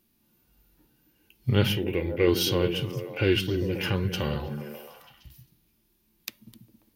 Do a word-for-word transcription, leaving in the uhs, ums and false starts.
Nestled on both sides of the Paisley Mercantile.